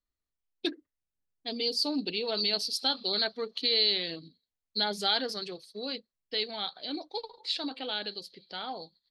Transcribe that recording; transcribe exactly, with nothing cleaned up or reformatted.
É meio sombrio, é meio assustador, né? Porque nas áreas onde eu fui, tem uma. Eu não, como que chama aquela área do hospital?